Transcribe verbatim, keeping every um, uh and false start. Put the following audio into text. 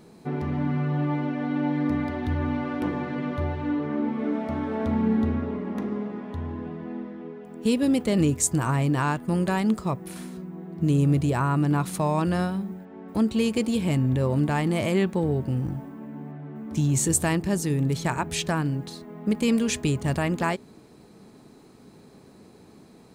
Hebe mit der nächsten Einatmung deinen Kopf. Nehme die Arme nach vorne und lege die Hände um deine Ellbogen. Dies ist ein persönlicher Abstand, mit dem du später dein Gleichgewicht